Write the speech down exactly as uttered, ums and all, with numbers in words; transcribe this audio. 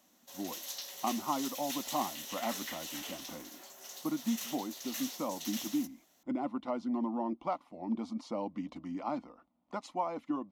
Voice. I'm hired all the time for advertising campaigns. But a deep voice doesn't sell B two B. And advertising on the wrong platform doesn't sell B two B either. That's why if you're a